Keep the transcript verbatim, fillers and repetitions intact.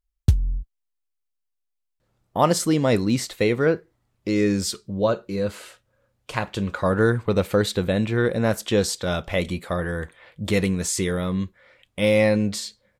Honestly, my least favorite is what if Captain Carter were the first Avenger, and that's just uh, Peggy Carter getting the serum. And